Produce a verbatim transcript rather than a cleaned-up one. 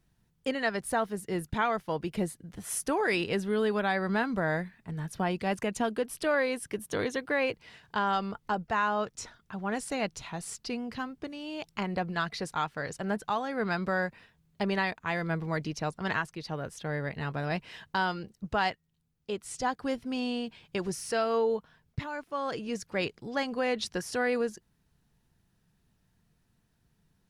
in and of itself is, is powerful because the story is really what I remember. And that's why you guys got to tell good stories. Good stories are great. Um, about, I want to say a testing company and obnoxious offers. And that's all I remember. I mean, I, I remember more details. I'm going to ask you to tell that story right now, by the way. Um, but it stuck with me. It was so powerful. It used great language. The story was